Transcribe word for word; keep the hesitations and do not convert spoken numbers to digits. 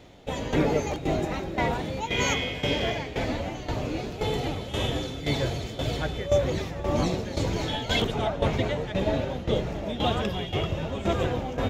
নির্বাচন হয়নি।